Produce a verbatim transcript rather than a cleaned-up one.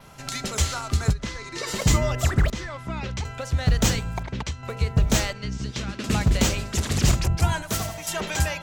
Let's meditate, forget the madness and try to block the hate. Trying to focus up and make